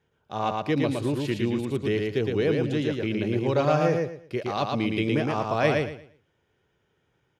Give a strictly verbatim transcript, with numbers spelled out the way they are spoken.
آپ کے مصروف شیڈیولز کو دیکھتے ہوئے مجھے یقین نہیں ہو رہا ہے کہ آپ میٹنگ میں آ پائے۔